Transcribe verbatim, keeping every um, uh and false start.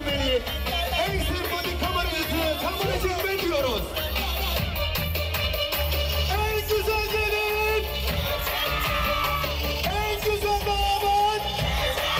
En sempatik kameramızı kamera çekmek diyoruz. En güzel gelin. En güzel damat.